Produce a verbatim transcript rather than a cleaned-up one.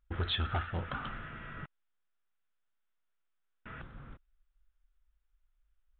心地よさそう。